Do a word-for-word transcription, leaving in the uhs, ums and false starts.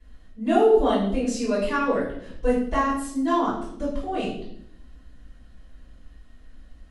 No one thinks you a coward, but that's not the point.